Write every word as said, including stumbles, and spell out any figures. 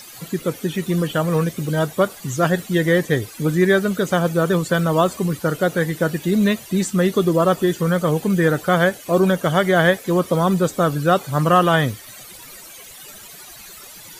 की तफ्तीशी टीम में शामिल होने की बुनियाद पर जाहिर किए गए थे। वजीर आजम के साहबजादे हुसैन नवाज को मुश्तरका तहकीकाती टीम ने तीस मई को दोबारा पेश होने का हुक्म दे रखा है और उन्हें कहा गया है कि वो तमाम दस्तावेजात हमरा लाएं।